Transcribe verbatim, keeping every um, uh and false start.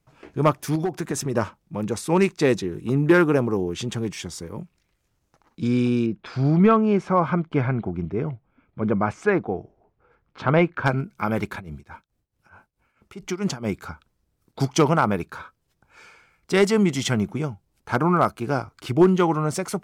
음악 두 곡 듣겠습니다. 먼저 소닉 재즈 인별그램으로 신청해 주셨어요. 이 두 명이서 함께 한 곡인데요. 먼저 마세고 자메이칸 아메리칸입니다. 핏줄은 자메이카, 국적은 아메리카. 재즈 뮤지션이고요. 다루는 악기가 기본적으로는 색소폰